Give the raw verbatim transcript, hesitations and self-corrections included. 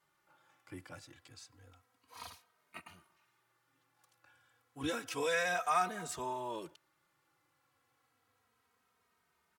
거기까지 읽겠습니다. 우리가 교회 안에서